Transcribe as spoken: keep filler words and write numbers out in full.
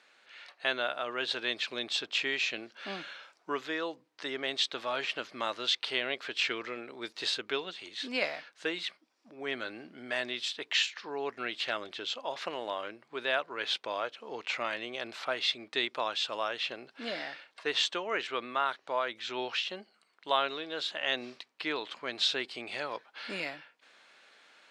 and a, a residential institution mm. revealed the immense devotion of mothers caring for children with disabilities. Yeah. These women managed extraordinary challenges, often alone, without respite or training and facing deep isolation. Yeah. Their stories were marked by exhaustion, loneliness and guilt when seeking help. Yeah.